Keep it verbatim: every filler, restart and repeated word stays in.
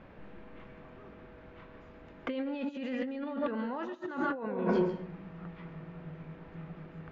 Ты мне через минуту можешь напомнить?